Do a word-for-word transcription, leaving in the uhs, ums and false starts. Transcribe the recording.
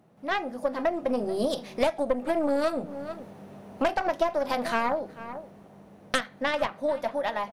นั่นคือคนทำให้มันเป็นอย่างนี้และกูเป็นเพื่อนมึงไม่ต้องมาแก้ตัวแทนเขาอ่ะน่าอยากพูดจะพูดอะไร